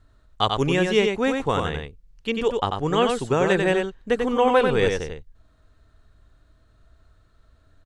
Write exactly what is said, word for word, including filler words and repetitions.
আপুনি আজি একোৱেই খোৱা নাই, কিন্তু আপোনাৰ ছুগাৰ লেভেল দেখোন নৰ্মেল হৈ আছে।